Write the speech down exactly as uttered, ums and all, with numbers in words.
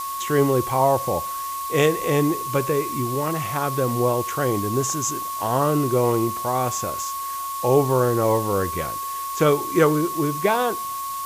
extremely powerful. And, and, but they, you want to have them well trained. And this is an ongoing process over and over again. So, you know, we, we've got